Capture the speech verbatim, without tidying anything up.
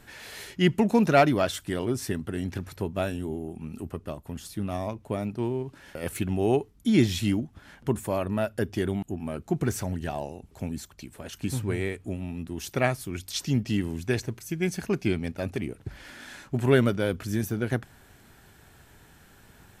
E, pelo contrário, acho que ele sempre interpretou bem o, o papel constitucional quando afirmou e agiu por forma a ter um, uma cooperação leal com o Executivo. Acho que isso uhum. é um dos traços distintivos desta presidência relativamente à anterior. O problema da presidência da República